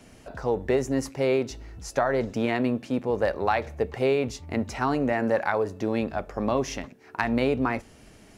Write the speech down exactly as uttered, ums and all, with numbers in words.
Co-business page, started DMing people that liked the page and telling them that I was doing a promotion. I made my